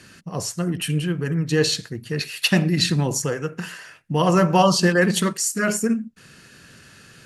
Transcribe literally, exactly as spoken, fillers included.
Aslında üçüncü benim C şıkkı. Keşke kendi işim olsaydı. Bazen bazı şeyleri çok istersin.